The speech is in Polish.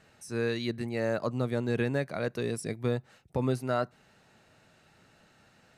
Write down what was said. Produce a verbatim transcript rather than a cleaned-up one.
jedynie odnowiony rynek, ale to jest jakby pomysł na